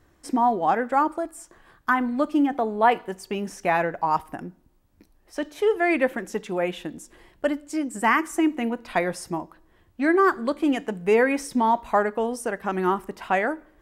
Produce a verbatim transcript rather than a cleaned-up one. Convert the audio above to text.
Small water droplets, I'm looking at the light that's being scattered off them. So two very different situations, but it's the exact same thing with tire smoke. You're not looking at the very small particles that are coming off the tire,